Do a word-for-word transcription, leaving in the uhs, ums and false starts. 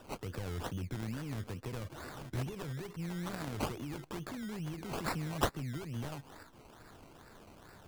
Такая себе переменная, которая где-то в год меняется. И вот таким будет две тысячи семнадцатый год для